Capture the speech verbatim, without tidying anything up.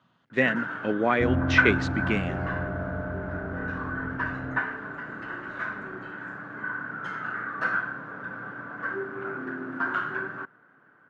Then a wild chase began.